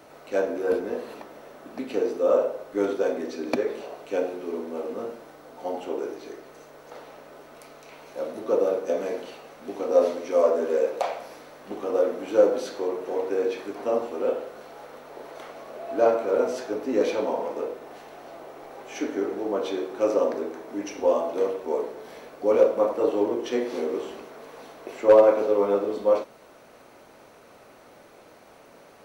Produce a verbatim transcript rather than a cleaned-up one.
kendilerini bir kez daha gözden geçirecek, kendi durumlarını kontrol edecek. Yani bu kadar emek, bu kadar mücadele, bu kadar güzel bir skor ortaya çıktıktan sonra Lankaran sıkıntı yaşamamalı. Şükür bu maçı kazandık. üç puan, dört gol. Gol atmakta zorluk çekmiyoruz. Şu ana kadar oynadığımız maç